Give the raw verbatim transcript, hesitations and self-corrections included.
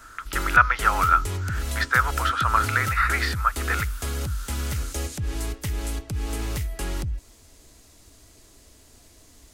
Και μιλάμε για όλα. Πιστεύω πως όσα μας λέει είναι χρήσιμα και τελικά.